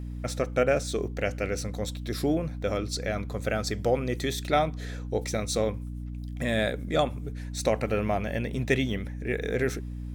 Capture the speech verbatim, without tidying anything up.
störtades och upprättades en konstitution. Det hölls en konferens i Bonn i Tyskland och sen så eh, ja, startade man en interim